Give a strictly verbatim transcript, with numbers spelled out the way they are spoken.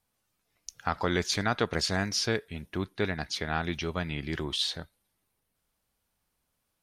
Ha collezionato presenze in tutte le nazionali giovanili russe.